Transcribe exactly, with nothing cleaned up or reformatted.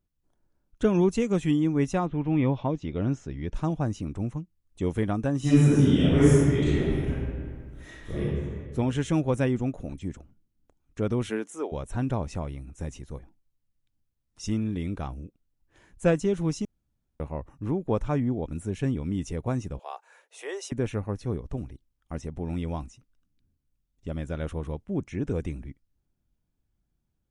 正如杰克逊因为家族中有好几个人死于瘫痪性中风，就非常担心自己也会死于这个病症，所以总是生活在一种恐惧中。这都是自我参照效应在起作用。心灵感悟，在接触新的时候，如果它与我们自身有密切关系的话，学习的时候就有动力，而且不容易忘记。下面再来说说不值得定律。